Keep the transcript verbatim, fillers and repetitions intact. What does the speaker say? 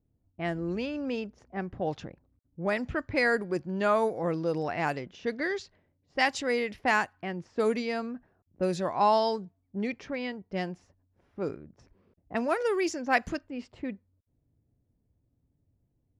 and lean meats and poultry. When prepared with no or little added sugars, saturated fat, and sodium, those are all nutrient-dense foods. And one of the reasons I put these two